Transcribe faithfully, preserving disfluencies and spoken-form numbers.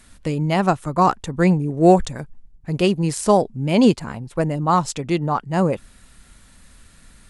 They never forgot to bring me water, and gave me salt many times when their master did not know it.